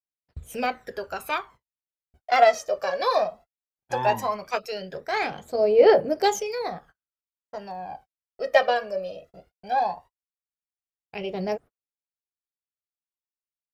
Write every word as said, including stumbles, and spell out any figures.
スマップとかさ、嵐とかのとか、うん、そのカトゥーンとかそういう昔のその歌番組のあれがな